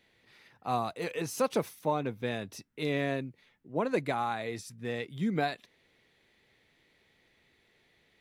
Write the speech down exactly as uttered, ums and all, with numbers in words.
Uh, it, it's such a fun event. And one of the guys that you met